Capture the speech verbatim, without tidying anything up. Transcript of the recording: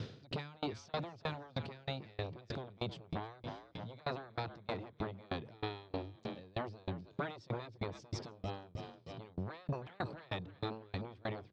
County, southern Santa Rosa County, and Pensacola Beach and Park, you guys are about to get hit pretty good. Um, there's a pretty significant system of, you know, red and dark red on my News Radio